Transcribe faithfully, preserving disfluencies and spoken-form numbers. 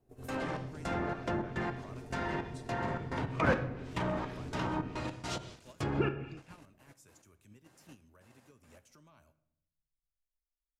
Count on access to a committed team ready to go the extra mile.